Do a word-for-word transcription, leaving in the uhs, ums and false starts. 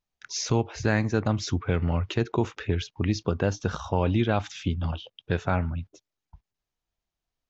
صبح زنگ زدم سوپرمارکت، گفت پرسپولیس با دست خالی رفت فینال. بفرمایید.